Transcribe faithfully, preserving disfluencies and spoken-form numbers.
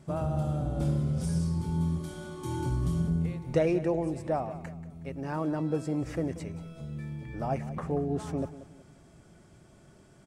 Day dawns dark, it now numbers infinity. Life crawls from the